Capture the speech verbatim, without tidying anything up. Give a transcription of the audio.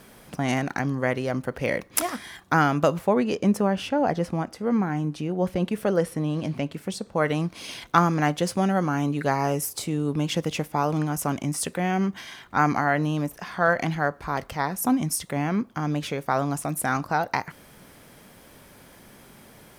plan. I'm ready. I'm prepared. Yeah. Um, but before we get into our show, I just want to remind you, well, thank you for listening and thank you for supporting. Um, and I just want to remind you guys to make sure that you're following us on Instagram. Um, our name is Her and Her Podcast on Instagram. Um, make sure you're following us on SoundCloud at